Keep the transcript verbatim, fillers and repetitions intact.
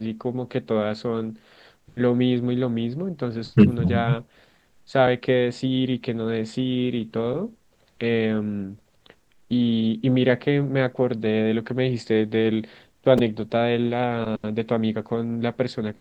y como que todas son lo mismo y lo mismo, entonces uno Ujú. ya sabe qué decir y qué no decir y todo. Em, y, y mira que me acordé de lo que me dijiste de tu anécdota de la, de tu amiga con la persona